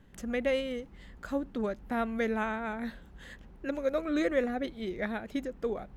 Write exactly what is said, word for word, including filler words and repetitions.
ฉันไม่ได้เข้าตรวจตามเวลาแล้วมันก็ต้องเลื่อนเวลาไปอีกอะค่ะที่จะตรวจ